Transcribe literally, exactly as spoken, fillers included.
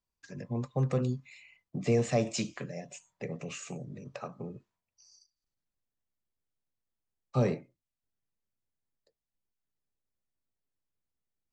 ですね。ほん、本当に前菜チックなやつってことっすもんね、多分。はい。